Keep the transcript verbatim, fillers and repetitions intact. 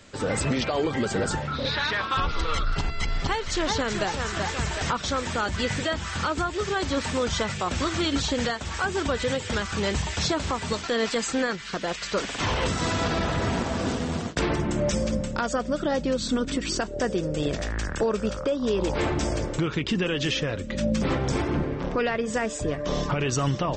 Vicdanlıq məsələsi. Hər çərşənbə axşam saat yeddidə Azadlıq Radiosunun şəffaflıq verilişində Azərbaycan hökumətinin şəffaflıq dərəcəsindən xəbər tutun. Azadlıq Radiosunu TürkSat'da dinləyin. Orbitdə yeri qırx iki dərəcə şərq. Polarizasiya. Horizontal.